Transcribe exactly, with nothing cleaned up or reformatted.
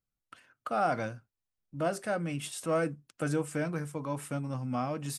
Cara, basicamente, só fazer o frango, refogar o frango normal,